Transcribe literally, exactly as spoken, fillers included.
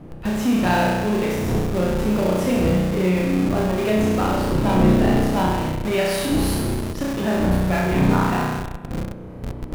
parti, der er brugt ekstra tid på at tænke over tingene, øh, og man ikke altid bare stå klar med et ansvar. Men jeg synes simpelthen, at man skal være mere klar her.